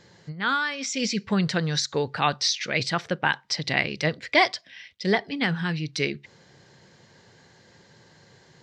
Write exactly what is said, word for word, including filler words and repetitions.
Nice, easy point on your scorecard straight off the bat today. Don't forget to let me know how you do.